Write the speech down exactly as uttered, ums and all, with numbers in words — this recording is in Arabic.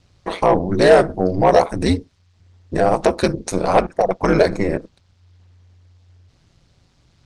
فرحة ولعب ومرح دي، يعني أعتقد عدت على كل الأجيال.